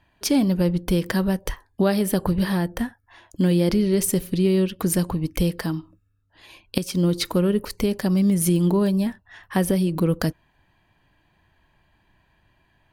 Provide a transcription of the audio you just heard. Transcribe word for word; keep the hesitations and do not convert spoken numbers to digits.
Kyene babiteeka bata? Waaheza kubihata nooyaririra esefuriya ei orikuza kubiteekamu. Eki nookikora orikuteekamu emizingonya haza ahaiguru